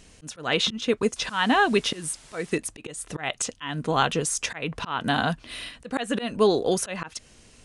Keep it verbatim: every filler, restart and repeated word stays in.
relationship with China, which is both its biggest threat and largest trade partner. The president will also have to